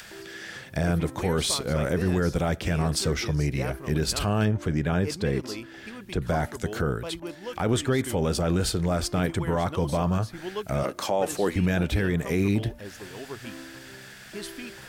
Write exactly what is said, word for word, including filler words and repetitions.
And, of course, uh, everywhere that I can on social media. It is time for the United States to back the Kurds. I was grateful as I listened last night to Barack Obama uh, call for humanitarian aid.